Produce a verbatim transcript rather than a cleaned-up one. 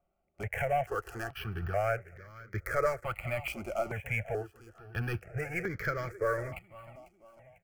They cut off our connection to God. They cut off our connection to other people. And they, they even cut off our own